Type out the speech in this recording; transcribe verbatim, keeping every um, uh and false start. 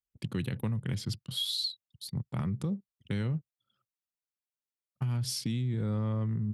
Digo, ya cuando creces, pues, pues no tanto, creo. Ah, sí,